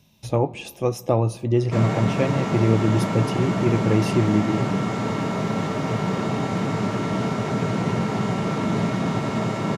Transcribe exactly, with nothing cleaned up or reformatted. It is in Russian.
Сообщество стало свидетелем окончания периода деспотии и репрессий в Ливии.